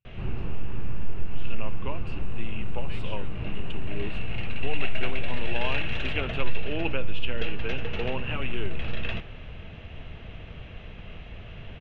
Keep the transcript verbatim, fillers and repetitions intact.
And I've got the boss of Digital Wars, Vaughan McBilly, on the line. He's going to tell us all about this charity event. Vaughan, how are you?